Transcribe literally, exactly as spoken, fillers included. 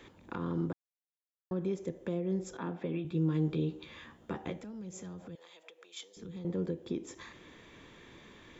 Um, but nowadays the parents are very demanding. But I tell myself when I have the patience to handle the kids,